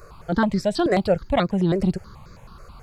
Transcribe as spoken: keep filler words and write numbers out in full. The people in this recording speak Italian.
tanti social network, però così mentre tu